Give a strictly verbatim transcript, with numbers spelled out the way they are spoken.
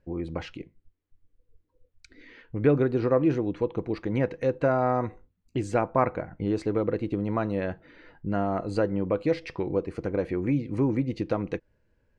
из башки. В Белгороде журавли живут, фотка Пушка. Нет, это из зоопарка. И если вы обратите внимание на заднюю бакешечку в этой фотографии, вы увидите там